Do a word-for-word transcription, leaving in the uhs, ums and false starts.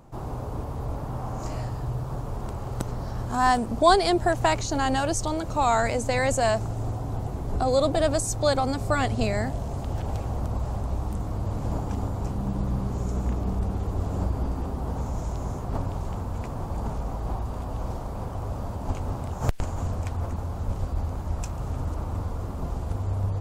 Uh, one imperfection I noticed on the car is there is a, a little bit of a split on the front here.